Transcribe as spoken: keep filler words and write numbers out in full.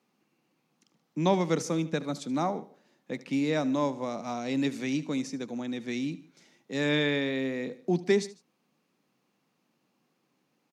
Nova versão internacional, que é a nova, a N V I, conhecida como N V I, é, o texto